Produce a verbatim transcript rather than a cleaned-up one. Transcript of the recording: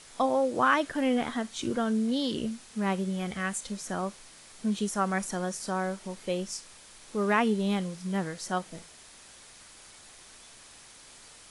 Oh, why couldn't it have chewed on me? Raggedy Ann asked herself when she saw Marcella's sorrowful face, for Raggedy Ann was never selfish.